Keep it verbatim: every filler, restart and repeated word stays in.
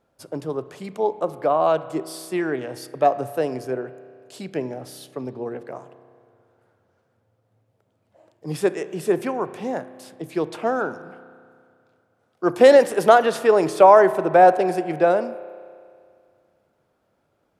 until the people of God get serious about the things that are keeping us from the glory of God. And he said, he said, if you'll repent, if you'll turn. Repentance is not just feeling sorry for the bad things that you've done.